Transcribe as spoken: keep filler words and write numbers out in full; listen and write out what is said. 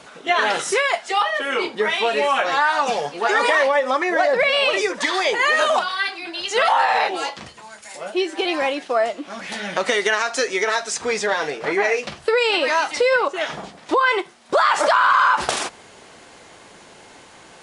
Yeah. Yes. Shit. John Two. Your foot is one. Ow. Wait, okay, wait. Let me read. What, what are you doing? On your knees. What? He's getting ready for it. Okay. Okay, you're gonna have to. You're gonna have to squeeze around me. Are you ready? Three, two, one. Blast off!